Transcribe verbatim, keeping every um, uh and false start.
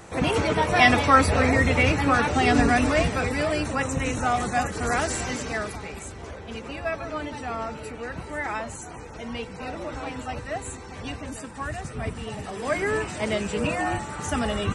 And of course, we're here today for Play on the Runway, but really what today is all about for us is aerospace. And if you ever want a job to work for us and make beautiful planes like this, you can support us by being a lawyer, an engineer, someone in